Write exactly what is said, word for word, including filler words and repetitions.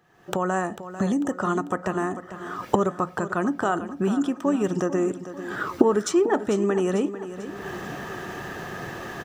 போல மெலிந்து காணப்பட்டன. ஒரு பக்க கணுக்கால் வீங்கி போய் இருந்தது. ஒரு சீன பெண்மணி இறை